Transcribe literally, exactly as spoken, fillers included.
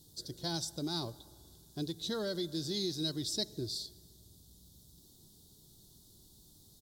to cast them out, and to cure every disease and every sickness.